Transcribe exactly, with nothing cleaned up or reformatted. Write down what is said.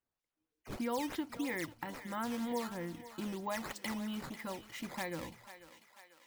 He also appeared as Man Morgan in the West End musical Chicago.